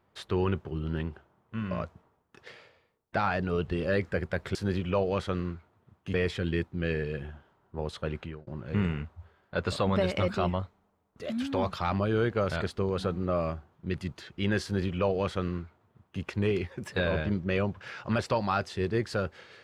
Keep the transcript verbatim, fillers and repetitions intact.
stående brydning. Mm. Og der er noget der, ikke? Der, der, der sådan, de lover sådan glasher lidt med vores religion. Ikke? Mm. Ja, der står man næsten og krammer. Ja, du står og krammer jo, ikke? Og skal ja. stå og sådan og med dit ene af sine dit lår og sådan give knæ til ja. op i maven. Og man står meget tæt, ikke? Så